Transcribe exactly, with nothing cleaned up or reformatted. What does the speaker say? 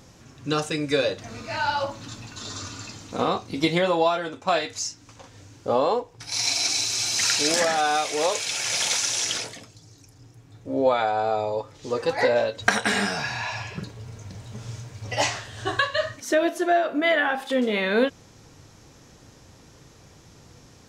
Nothing good. There we go. Oh, you can hear the water in the pipes. Oh. Wow. Whoa. Wow. Look at that. So it's about mid-afternoon.